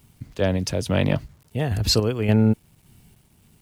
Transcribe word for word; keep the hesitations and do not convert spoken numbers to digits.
down in Tasmania. Yeah, absolutely. And